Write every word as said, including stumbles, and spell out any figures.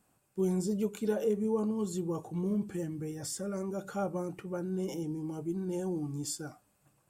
Bwe nzijukira ebiwanuuzibwa ku mumpembe eyasalangako abantu banne emimwa binneewuunyisa.